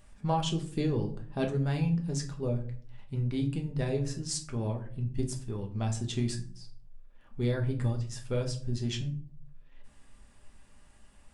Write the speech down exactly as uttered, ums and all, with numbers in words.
Marshall Field had remained as clerk in Deacon Davis's store in Pittsfield, Massachusetts, where he got his first position.